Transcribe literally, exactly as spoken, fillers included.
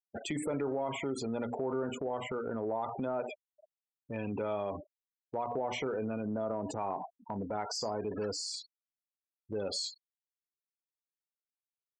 two fender washers, and then a quarter inch washer and a lock nut and uh, lock washer, and then a nut on top on the back side of this. This.